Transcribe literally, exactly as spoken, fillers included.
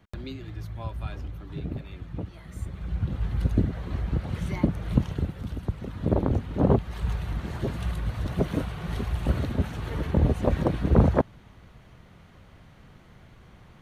Immediately disqualifies him from being Canadian. Yes. Exactly.